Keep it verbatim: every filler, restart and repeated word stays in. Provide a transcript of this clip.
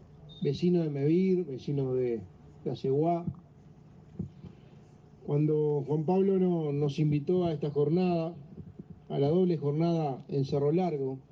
vecino de Mevir, vecino de, de Aceguá. Cuando Juan Pablo no, nos invitó a esta jornada, a la doble jornada en Cerro Largo,